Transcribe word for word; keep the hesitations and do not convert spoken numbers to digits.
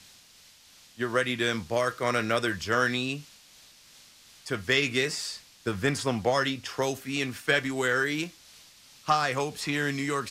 You're ready to embark on another journey to Vegas, the Vince Lombardi Trophy in February. High hopes here in New York